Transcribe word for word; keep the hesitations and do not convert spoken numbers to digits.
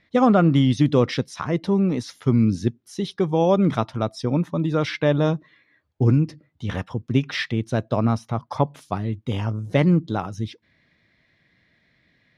Ja, und dann die Süddeutsche Zeitung ist fünfundsiebzig geworden. Gratulation von dieser Stelle. Und die Republik steht seit Donnerstag Kopf, weil der Wendler sich